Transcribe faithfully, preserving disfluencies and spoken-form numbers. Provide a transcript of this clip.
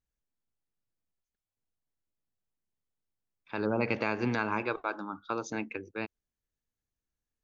خلي بالك هتعزمني على حاجة بعد ما نخلص أنا الكسبان.